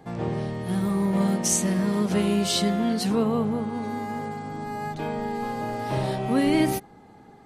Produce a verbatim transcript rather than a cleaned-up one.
I'll walk salvation's road with